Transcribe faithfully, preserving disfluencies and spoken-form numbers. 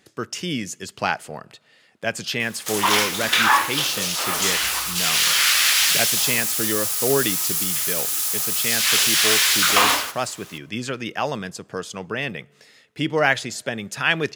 expertise is platformed. That's a chance for your reputation to get known. That's a chance for your authority to be built. It's a chance for people to build trust with you. These are the elements of personal branding. People are actually spending time with